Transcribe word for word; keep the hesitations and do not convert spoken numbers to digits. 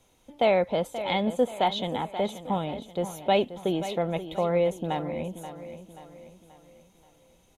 The therapist ends the session at this point, despite pleas from Victoria's memories.